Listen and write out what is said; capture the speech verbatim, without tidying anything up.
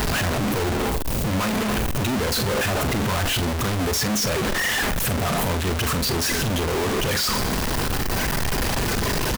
And people might do this, but how can people actually bring this insight about quality of differences into their workplace?